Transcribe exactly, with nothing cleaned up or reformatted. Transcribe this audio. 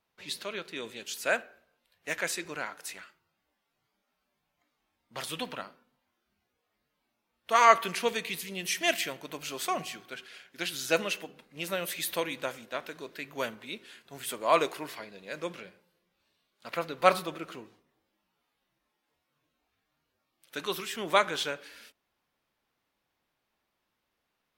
historię o tej owieczce, jaka jest jego reakcja. Bardzo dobra. Tak, ten człowiek jest winien śmierci, on go dobrze osądził. Ktoś, ktoś z zewnątrz, nie znając historii Dawida, tego, tej głębi, to mówi sobie, ale król fajny, nie? Dobry. Naprawdę bardzo dobry król. Dlatego zwróćmy uwagę, że